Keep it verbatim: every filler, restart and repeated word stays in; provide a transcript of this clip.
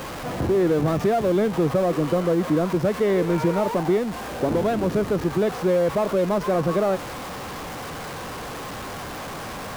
Sí, demasiado lento estaba contando ahí Tirantes. Hay que mencionar también cuando vemos este suplex de parte de Máscara Sagrada.